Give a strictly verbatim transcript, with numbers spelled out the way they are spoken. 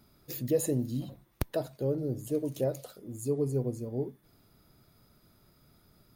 F Gassendi, Tartonne, zéro quatre, zéro zéro zéro.